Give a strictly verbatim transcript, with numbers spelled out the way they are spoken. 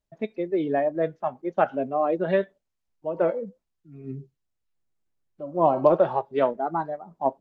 thích cái gì là em lên phòng kỹ thuật là nó ấy rồi hết. Mỗi tội ừ, đúng rồi, mỗi tội họp nhiều đã man em ạ, họp